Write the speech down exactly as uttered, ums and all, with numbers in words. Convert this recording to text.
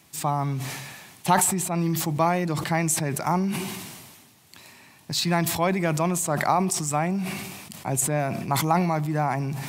fahren Taxis an ihm vorbei, doch keins hält an. Es schien ein freudiger Donnerstagabend zu sein, als er nach langem mal wieder ein